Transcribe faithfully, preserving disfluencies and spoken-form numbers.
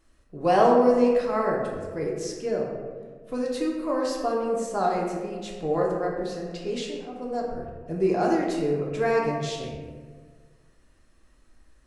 Well were they carved with great skill, for the two corresponding sides of each bore the representation of a leopard, and the other two of dragon shape.